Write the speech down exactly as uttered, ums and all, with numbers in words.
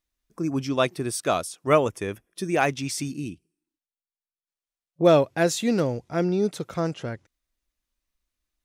would you like to discuss relative to the I G C E? Well, as you know, I'm new to contract